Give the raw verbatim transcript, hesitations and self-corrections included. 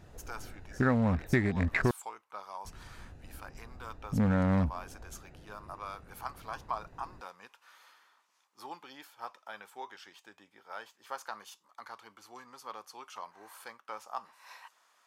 Das für diese Reaktion folgt daraus, wie verändert das möglicherweise das Regieren. Aber wir fangen vielleicht mal an damit. So ein Brief hat eine Vorgeschichte, die gereicht. Ich weiß gar nicht, Ann-Kathrin, bis wohin müssen wir da zurückschauen? Wo fängt das an?